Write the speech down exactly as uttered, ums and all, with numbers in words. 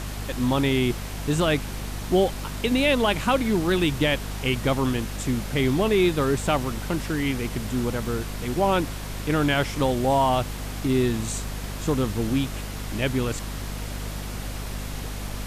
get money is like, well, in the end, like, how do you really get a government to pay money? They're a sovereign country. They could do whatever they want. International law is sort of a weak, nebulous